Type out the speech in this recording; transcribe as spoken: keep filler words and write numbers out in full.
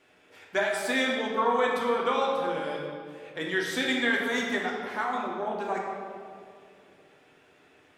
That sin will grow into adulthood, and you're sitting there thinking, how in the world did I...